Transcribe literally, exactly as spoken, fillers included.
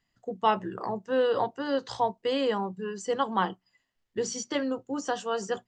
coupable. On peut on peut tromper, on peut c'est normal. Le système nous pousse à choisir